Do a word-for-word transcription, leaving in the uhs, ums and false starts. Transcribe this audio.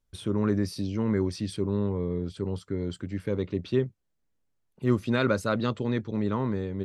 selon les décisions, mais aussi selon, heu, selon ce que ce que tu fais avec les pieds et au final, bah, ça a bien tourné pour Milan, mais mais